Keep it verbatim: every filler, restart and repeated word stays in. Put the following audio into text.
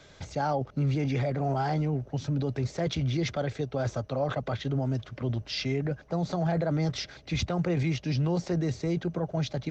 Em via de regra online, o consumidor tem sete dias para efetuar essa troca a partir do momento que o produto chega. Então são regramentos que estão previstos no C D C e que o Procon está aqui